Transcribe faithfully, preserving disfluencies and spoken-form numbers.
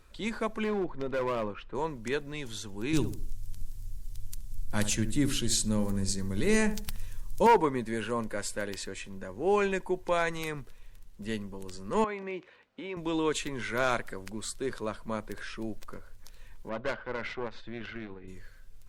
Тихо оплеух надавало, что он, бедный, взвыл. Очутившись снова на земле, оба медвежонка остались очень довольны купанием. День был знойный, им было очень жарко в густых лохматых шубках. Вода хорошо освежила их.